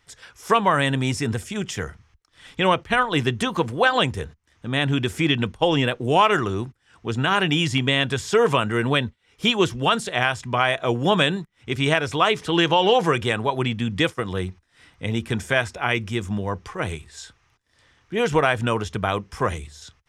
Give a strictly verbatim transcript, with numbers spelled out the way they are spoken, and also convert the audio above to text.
from our enemies in the future. You know, apparently the Duke of Wellington, the man who defeated Napoleon at Waterloo, was not an easy man to serve under, and when he was once asked by a woman if he had his life to live all over again, what would he do differently? And he confessed, "I'd give more praise." Here's what I've noticed about praise.